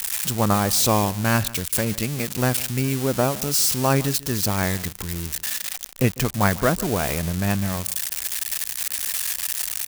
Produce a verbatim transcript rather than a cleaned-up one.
and when I saw Master fainting, it left me without the slightest desire to breathe. It took my breath away in a manner of